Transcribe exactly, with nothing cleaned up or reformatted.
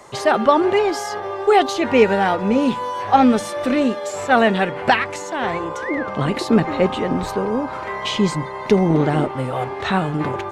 Is that Bombay's? Where'd she be without me? On the street, selling her backside. Likes my pigeons, though. She's doled out the odd pound or